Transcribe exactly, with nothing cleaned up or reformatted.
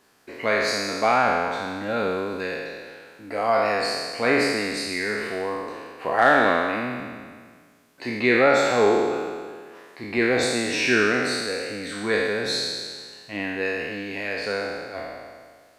place in the Bible to know that God has placed these here for, for our learning, to give us hope, to give us the assurance that He's with us and that He has a,